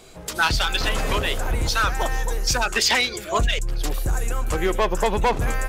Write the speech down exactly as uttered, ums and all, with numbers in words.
Nah, Sam, this ain't funny. Sam, Sam, this ain't funny. Above you, above, above, above.